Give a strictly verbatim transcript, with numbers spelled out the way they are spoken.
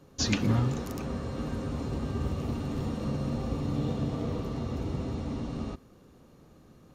Sigma.